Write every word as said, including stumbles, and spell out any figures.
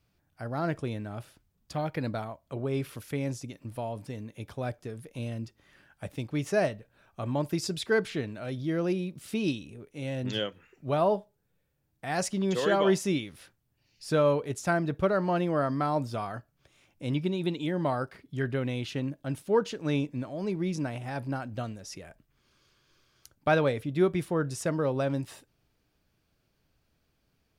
ironically enough, talking about a way for fans to get involved in a collective. And I think we said a monthly subscription, a yearly fee, and yeah. well, asking you Story shall ball. receive. So it's time to put our money where our mouths are. And you can even earmark your donation. Unfortunately, and the only reason I have not done this yet. By the way, if you do it before December eleventh,